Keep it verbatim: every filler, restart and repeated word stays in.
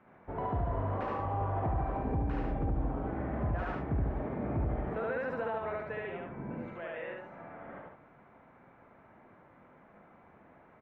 So this is the Hard Rock Stadium. This is where it is.